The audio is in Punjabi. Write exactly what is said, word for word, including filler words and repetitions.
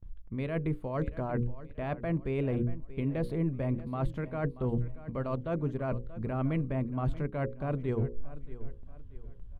ਮੇਰਾ default card tap and pay ਲਈ ਇੰਡਸਇੰਡ ਬੈਂਕ ਮਾਸਟਰਕਾਰਡ ਤੋਂ ਬੜੌਦਾ ਗੁਜਰਾਤ ਗ੍ਰਾਮੀਣ ਬੈਂਕ ਮਾਸਟਰਕਾਰਡ ਕਰ ਦਿਓ।